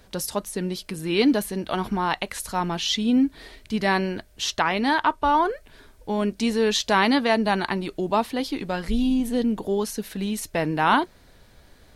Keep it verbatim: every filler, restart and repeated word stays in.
das trotzdem nicht gesehen. Das sind auch nochmal extra Maschinen, die dann Steine abbauen. Und diese Steine werden dann an die Oberfläche über riesengroße Fließbänder